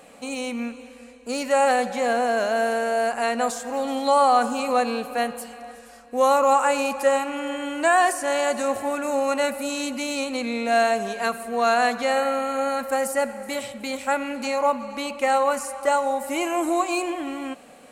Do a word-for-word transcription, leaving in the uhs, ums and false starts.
إذا جاء نصر الله والفتح ورأيت الناس يدخلون في دين الله أفواجا فسبح بحمد ربك واستغفره إن